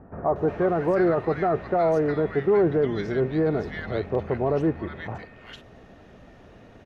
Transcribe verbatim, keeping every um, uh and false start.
Ako je cena goriva kod nas kao i u nekoj drugoj zemlji, razvijenoj, to se mora biti.